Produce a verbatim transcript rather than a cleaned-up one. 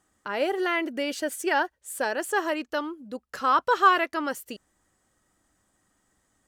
ऐर्लेण्ड्देशस्य सरसहरितं दुःखापहारकम् अस्ति।